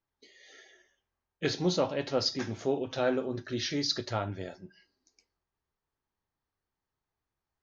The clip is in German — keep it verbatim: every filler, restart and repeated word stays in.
Es muss auch etwas gegen Vorurteile und Klischees getan werden.